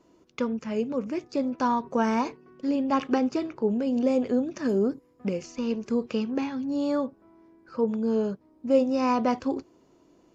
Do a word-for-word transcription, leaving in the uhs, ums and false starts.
Trông thấy một vết chân to quá, liền đặt bàn chân của mình lên ướm thử để xem thua kém bao nhiêu. Không ngờ về nhà bà thụ